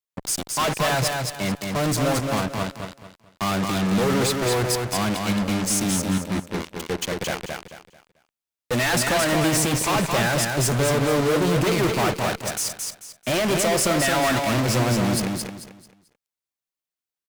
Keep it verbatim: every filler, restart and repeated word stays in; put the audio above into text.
podcast, and tons more fun on the Motorsports on N B C. Go check it out. The NASCAR N B C podcast is available wherever you get your podcasts, and it's also now on Amazon Music.